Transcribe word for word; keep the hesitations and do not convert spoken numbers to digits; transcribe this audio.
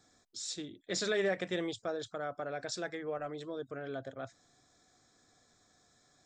Sí, esa es la idea que tienen mis padres para, para la casa en la que vivo ahora mismo, de poner en la terraza.